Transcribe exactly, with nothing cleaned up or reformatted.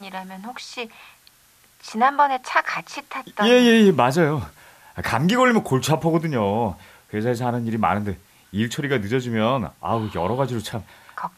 이라면 혹시 지난번에 차 같이 탔던... 예예예 예, 맞아요. 감기 걸리면 골치 아프거든요. 회사에서 하는 일이 많은데 일 처리가 늦어지면 아우 여러 가지로 참... 걱정